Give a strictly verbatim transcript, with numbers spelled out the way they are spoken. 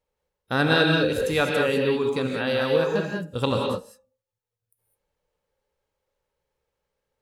انا الاختيار تاعي الاول كان معايا واحد غلط.